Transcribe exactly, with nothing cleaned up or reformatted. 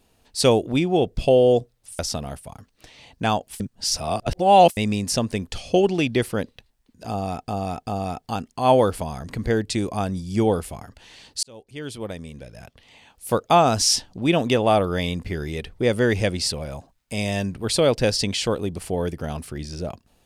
So we will pull us on our farm. Now, law may mean something totally different uh, uh, uh, on our farm compared to on your farm. So here's what I mean by that. For us, we don't get a lot of rain, period. We have very heavy soil, and we're soil testing shortly before the ground freezes up.